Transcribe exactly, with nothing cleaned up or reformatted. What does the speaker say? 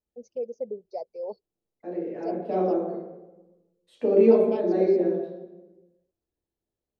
इसकी वजह से डूब जाते हो। अरे यार, चलो क्या ठीक है। बात, स्टोरी ऑफ माय लाइफ यार।